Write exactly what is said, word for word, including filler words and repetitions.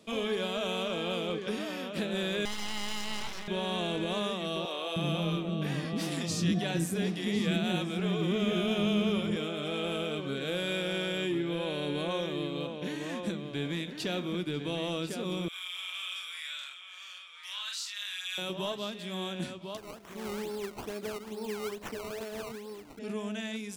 بابا شکستگیم رویم ای بابا ببین کبود بازویم باشه بابا جان رونه